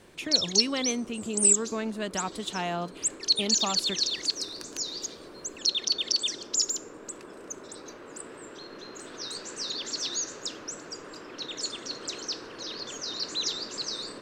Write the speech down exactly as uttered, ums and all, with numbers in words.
True. We went in thinking we were going to adopt a child in foster care.